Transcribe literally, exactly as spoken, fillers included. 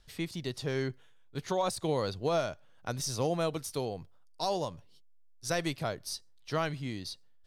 fifty to two. The try scorers were, and this is all Melbourne Storm, Olam, Xavier Coates, Jerome Hughes,